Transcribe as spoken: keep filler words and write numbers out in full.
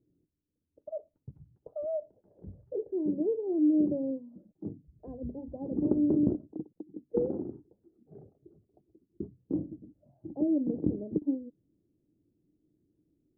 It's little, little. Attaboy, attaboy. I am missing them.